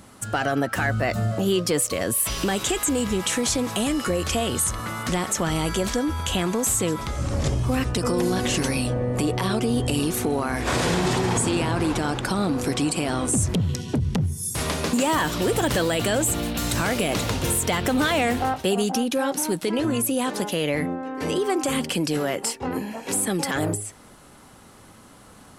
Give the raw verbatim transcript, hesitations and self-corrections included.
spot on the carpet. He just is. My kids need nutrition and great taste. That's why I give them Campbell's Soup. Practical luxury, the Audi A four. See Audi dot com for details. Yeah, we got the Legos. Target. Stack them higher. Baby D-drops with the new Easy Applicator. Even Dad can do it. Sometimes.